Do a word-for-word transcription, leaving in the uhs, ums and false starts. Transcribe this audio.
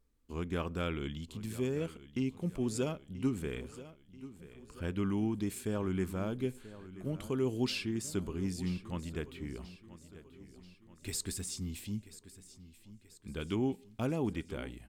regarda le liquide vert et composa deux vers. Près de l'eau déferlent les vagues, contre le rocher se brise une candidature. Qu'est-ce que ça signifie? Dado alla au détail.